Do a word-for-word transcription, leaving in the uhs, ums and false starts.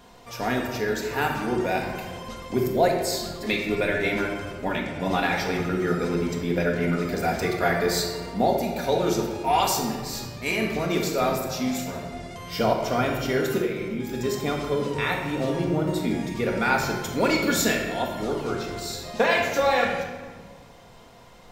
Triumph chairs have your back. With lights to make you a better gamer. Warning, will not actually improve your ability to be a better gamer because that takes practice. Multi-colors of awesomeness and plenty of styles to choose from. Shop Triumph chairs today and use the discount code at the only one two to get a massive twenty percent off your purchase. Thanks, Triumph!